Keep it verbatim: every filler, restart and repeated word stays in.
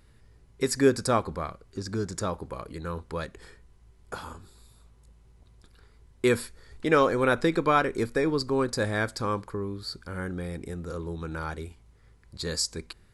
it's good to talk about. It's good to talk about, you know, but um, if, you know, and when I think about it, if they was going to have Tom Cruise, Iron Man, in the Illuminati, just to